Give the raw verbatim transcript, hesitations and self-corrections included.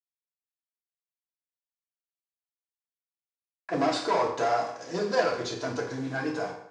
Eh, ma ascolta, è vero che c'è tanta criminalità?